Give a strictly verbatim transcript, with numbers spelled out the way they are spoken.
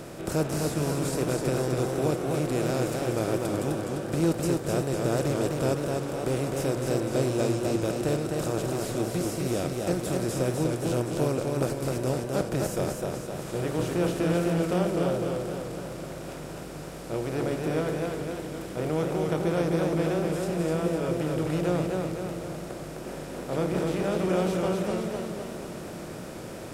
Tradition zebaten poat direla azpimarratu du, bihotzetan eta harimetan berritzen den bailaile baten transmisio bizia. Entzun dezagun Jean-Paul Martino apesa. Berrikuski astearen hauride maiteak, hainoako kapela ere honean zinean bildu gira. Ama Virginia duela aspaldi.